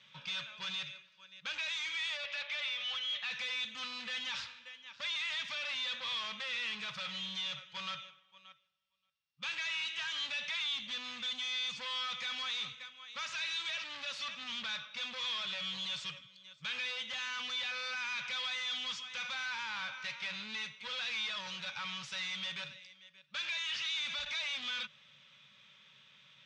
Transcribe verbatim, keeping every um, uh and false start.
képp nit ba ngay wéet akay muñ akay dunde ñax fa yéefar ya boobee nga fam ñépp not ba ngay jàng kay bind ñuy fooka moy ko say wet nga sut mbàkke mboolem ña sut ba ngay jaamu yàlla ka waye Mustafa te kenn nekkul ak yow nga am say mébét ba ngay xiifa kay mar